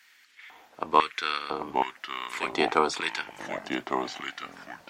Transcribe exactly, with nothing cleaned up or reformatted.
About, uh, About uh, forty-eight hours later. forty-eight hours later.